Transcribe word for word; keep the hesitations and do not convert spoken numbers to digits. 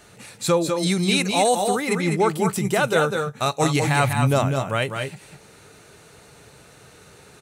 So, so you, need you need all, all three, three to be working, working together, together uh, or, you, or have you have none, none right? right?